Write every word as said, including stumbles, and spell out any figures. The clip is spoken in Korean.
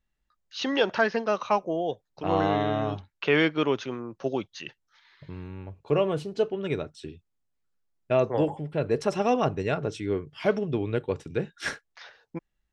십 년 탈 생각하고 그럴 아, 계획으로 지금 보고 있지. 음, 그러면 신차 뽑는 게 낫지. 야, 너 어. 그럼 그냥 내 차 사가면 안 되냐? 나 지금 할부금도 못 낼 것 같은데?